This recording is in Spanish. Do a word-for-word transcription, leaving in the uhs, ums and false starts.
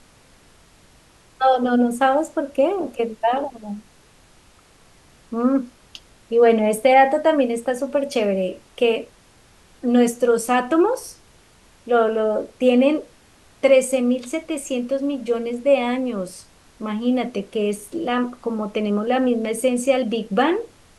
No, no, no sabes por qué, qué raro. Mm. Y bueno, este dato también está súper chévere, que nuestros átomos lo, lo tienen trece mil setecientos millones de años. Imagínate que es la, como tenemos la misma esencia del Big Bang,